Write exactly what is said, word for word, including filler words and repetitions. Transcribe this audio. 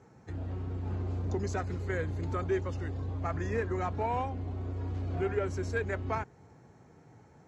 Le commissaire fin fait, fin tendez parce que, pas oublier, le rapport de l'U L C C n'est pas